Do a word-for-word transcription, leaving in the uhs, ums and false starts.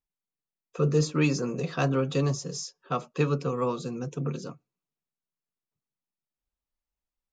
For this reason, dehydrogenases have pivotal roles in metabolism.